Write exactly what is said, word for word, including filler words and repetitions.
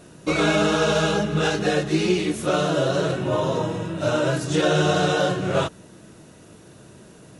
مددی فرما از جهل